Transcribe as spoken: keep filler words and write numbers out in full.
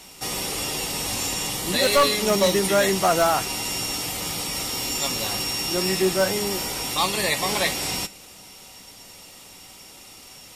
Ini kan nyom di dain pada. Nyom di dain. Pangre, pangre.